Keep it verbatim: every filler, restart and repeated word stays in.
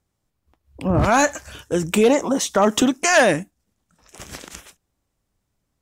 Alright, let's get it. Let's start to the game.